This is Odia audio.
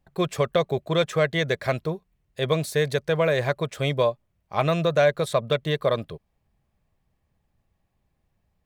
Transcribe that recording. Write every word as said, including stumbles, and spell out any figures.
କୁ ଛୋଟ କୁକୁରଛୁଆଟିଏ ଦେଖାନ୍ତୁ ଏବଂ ସେ ଯେତେବେଳେ ଏହାକୁ ଛୁଇଁବ ଆନନ୍ଦଦାୟକ ଶବ୍ଦଟିଏ କରନ୍ତୁ ।